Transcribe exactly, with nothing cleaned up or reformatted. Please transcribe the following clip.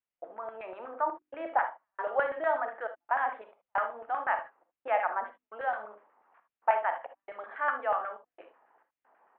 ของมึงอย่างนี้มึงต้องรีบจัดการเลยเว้ยเรื่องมันเกิดตั้งอาทิตย์แล้วมึงต้องแบบเคลียร์กับมันทุกเรื่องมึงไปจัดการเลยมึงห้ามยอมน้อง